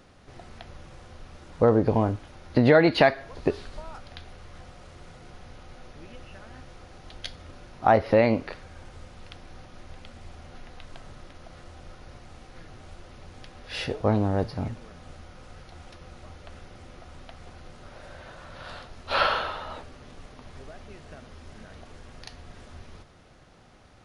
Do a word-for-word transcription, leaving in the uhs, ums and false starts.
Where are we going? Did you already check? Th I think. Shit, we're in the red zone.